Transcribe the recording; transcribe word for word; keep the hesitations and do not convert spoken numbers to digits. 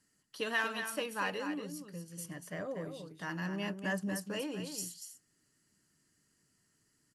Que eu realmente sei várias músicas, assim, até hoje. Tá na minha, nas minhas playlists.